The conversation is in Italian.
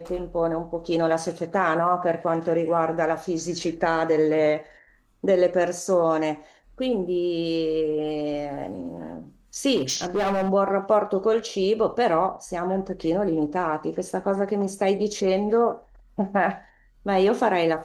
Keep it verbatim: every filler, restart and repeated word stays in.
che impone un pochino la società, no? Per quanto riguarda la fisicità delle, delle persone. Quindi ehm, sì, abbiamo un buon rapporto col cibo, però siamo un pochino limitati. Questa cosa che mi stai dicendo, ma io farei la